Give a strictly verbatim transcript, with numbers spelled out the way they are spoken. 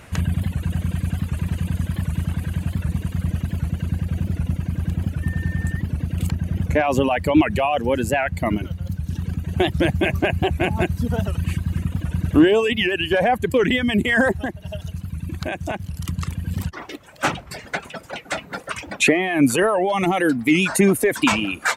Cows are like, oh my God, what is that coming? Really? Did you have to put him in here? Chan zero one hundred V two fifty.